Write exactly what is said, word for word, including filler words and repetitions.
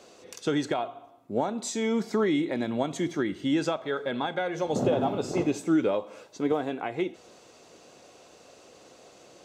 So he's got one, two, three, and then one, two, three. He is up here, and my battery's almost dead. I'm gonna see this through though. So let me go ahead and, I hate,